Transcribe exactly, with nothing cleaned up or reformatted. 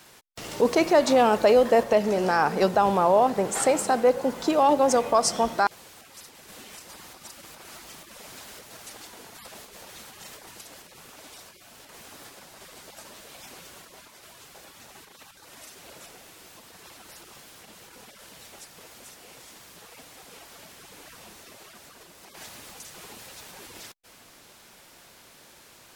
O que que adianta eu determinar, eu dar uma ordem, sem saber com que órgãos eu posso contar?